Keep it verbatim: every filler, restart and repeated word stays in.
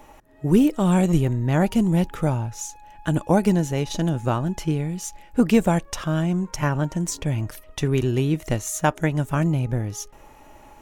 We are the American Red Cross, an organization of volunteers who give our time, talent, and strength to relieve the suffering of our neighbors.